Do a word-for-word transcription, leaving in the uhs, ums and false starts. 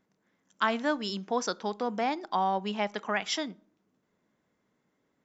either we impose a total ban or we have the correction